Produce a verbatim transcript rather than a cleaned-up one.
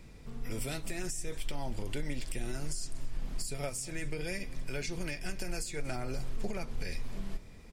Le vingt et un septembre deux mille quinze sera célébrée la Journée internationale pour la paix.